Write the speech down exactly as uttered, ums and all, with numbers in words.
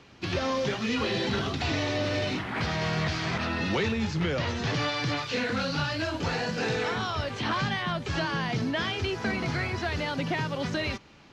W N O K. Whaley's Mill. Carolina weather. Oh, it's hot outside. ninety-three degrees right now in the capital city.